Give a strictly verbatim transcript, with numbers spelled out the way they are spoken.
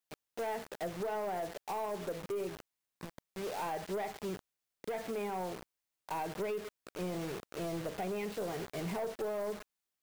Express, as well as all the big uh, direct direct mail uh, greats in in the financial and, and health world.